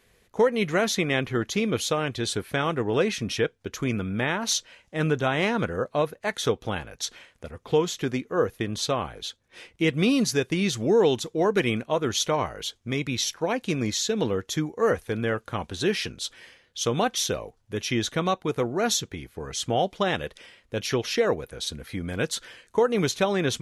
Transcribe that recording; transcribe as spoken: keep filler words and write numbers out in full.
Courtney Dressing and her team of scientists have found a relationship between the mass and the diameter of exoplanets that are close to the Earth in size. It means that these worlds orbiting other stars may be strikingly similar to Earth in their compositions, so much so that she has come up with a recipe for a small planet that she'll share with us in a few minutes. Courtney was telling us